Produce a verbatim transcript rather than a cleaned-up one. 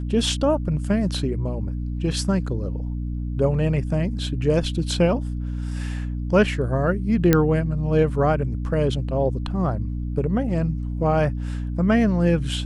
Just stop and fancy a moment. Just think a little. Don't anything suggest itself? Bless your heart, you dear women live right in the present all the time. But a man, why, a man lives